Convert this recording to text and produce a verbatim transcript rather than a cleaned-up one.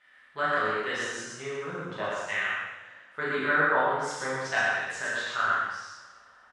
Luckily, this is new moon just now, for the herb only springs up at such times.